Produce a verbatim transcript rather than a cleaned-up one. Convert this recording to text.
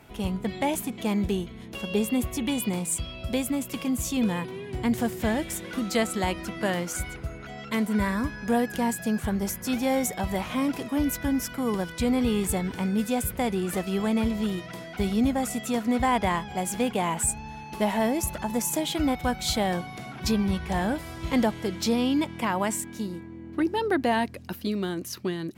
The best it can be for business to business, business to consumer, and for folks who just like to post. And now, broadcasting from the studios of the Hank Greenspoon School of Journalism and Media Studies of U N L V, the University of Nevada, Las Vegas, the host of the Social Network Show, Jim Niko, and Doctor Jane Kawasaki. Remember back a few months when